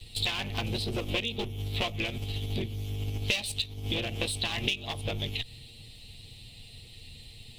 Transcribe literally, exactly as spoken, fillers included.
understand, and this is a very good problem to test your understanding of the mechanism.